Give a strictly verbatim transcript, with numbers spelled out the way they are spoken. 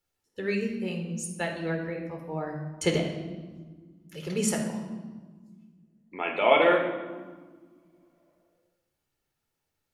three things that you are grateful for today. They can be simple. My daughter,